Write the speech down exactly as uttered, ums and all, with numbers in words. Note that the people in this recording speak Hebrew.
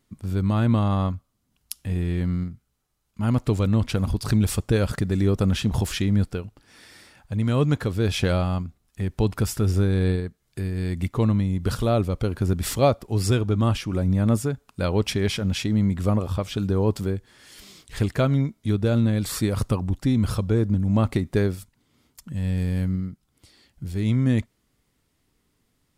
ומה הם ה... מה הם התובנות שאנחנו צריכים לפתח כדי להיות אנשים חופשיים יותר. אני מאוד מקווה שהפודקאסט הזה, גיקונומי בכלל, והפרק הזה בפרט, עוזר במשהו לעניין הזה, להראות שיש אנשים עם מגוון רחב של דעות, וחלקם יודע לנהל שיח תרבותי, מכבד, מנומק היטב, ואם